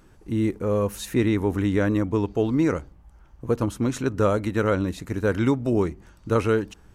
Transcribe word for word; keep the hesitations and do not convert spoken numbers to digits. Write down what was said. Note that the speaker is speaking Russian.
и э, в сфере его влияния было полмира. В этом смысле, да, генеральный секретарь любой, даже